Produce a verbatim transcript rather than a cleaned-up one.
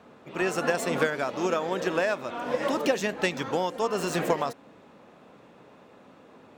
Empresa dessa envergadura, onde leva tudo que a gente tem de bom, todas as informações.